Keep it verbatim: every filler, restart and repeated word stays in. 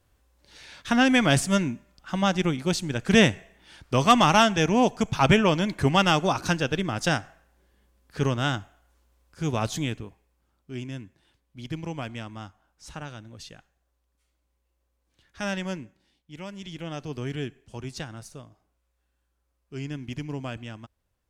하나님의 말씀은 한마디로 이것입니다. 그래, 너가 말하는 대로 그 바벨론은 교만하고 악한 자들이 맞아. 그러나 그 와중에도 의인은 믿음으로 말미암아 살아가는 것이야. 하나님은 이런 일이 일어나도 너희를 버리지 않았어. 의인은 믿음으로 말미암아